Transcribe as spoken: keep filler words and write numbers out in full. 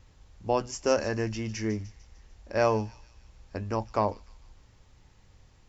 Monster Energy Drink Elle and Knockout